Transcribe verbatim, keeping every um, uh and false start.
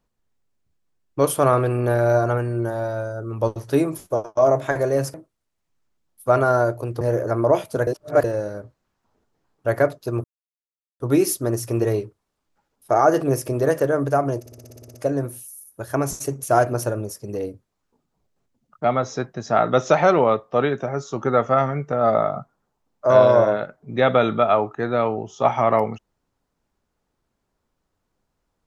بص انا من انا من من بلطيم، فاقرب حاجه ليا سكن. فانا كنت لما رحت ركبت ركبت اتوبيس من اسكندريه. فقعدت من اسكندريه تقريبا بتاع بنتكلم في خمس ست ساعات مثلا من اسكندريه. خمس ست ساعات بس حلوة الطريق، تحسه كده فاهم انت. اه. آه، جبل بقى وكده وصحراء ومش